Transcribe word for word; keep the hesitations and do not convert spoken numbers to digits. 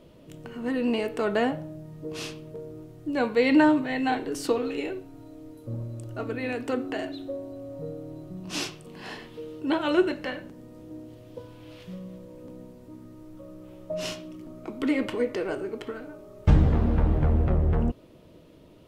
அவர் என்னையத்தோட நான் வேணாம் வேணான்னு சொல்லி அவர் என்னை தொட்டார். நான் அழுதுட்டேன். அப்படியே போயிட்டார். அதுக்கப்புறம்